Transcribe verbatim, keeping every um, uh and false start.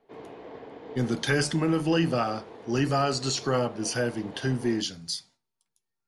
In the Testament of Levi, Levi is described as having two visions.